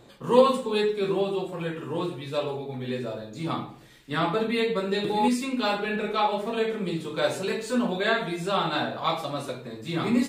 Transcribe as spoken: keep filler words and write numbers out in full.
रोज Kuwait के रोज offer letter, रोज visa लोगों को मिले जा रहे हैं। जी हाँ, यहाँ पर भी एक बंदे को फिनिशिंग कारपेंटर का ऑफर लेटर मिल चुका है, सिलेक्शन हो गया, वीजा आना है, आप समझ सकते हैं। जी हाँ,